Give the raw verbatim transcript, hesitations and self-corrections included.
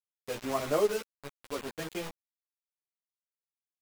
If you want to know this, this is what you're thinking.